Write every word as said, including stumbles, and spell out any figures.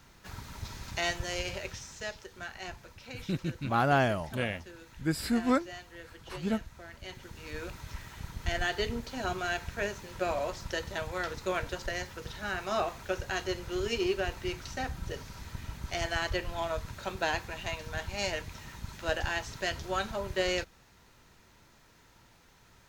And they accepted my application. 많아요. 네. 근데 수분? 거기랑 for an interview. And I didn't tell my present boss that time where I was going, just ask for the time off because I didn't believe I'd be accepted. And I didn't want to come back and hang in my head. But I spent one whole day